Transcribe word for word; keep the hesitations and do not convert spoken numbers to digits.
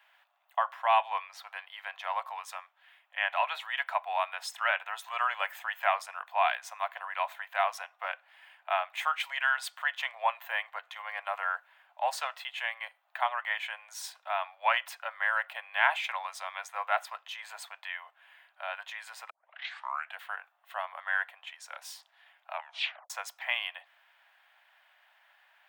our problems within evangelicalism. And I'll just read a couple on this thread. There's literally like three thousand replies. I'm not going to read all three thousand, but um, church leaders preaching one thing but doing another. Also teaching congregations um, white American nationalism as though that's what Jesus would do. Uh, the Jesus of the very different from American Jesus. Um, says pain.